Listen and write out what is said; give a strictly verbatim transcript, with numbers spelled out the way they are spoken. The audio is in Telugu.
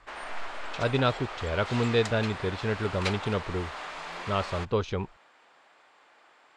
అది నాకు చేరకముందే దాన్ని తెరిచినట్లు గమనించినప్పుడు నా సంతోషం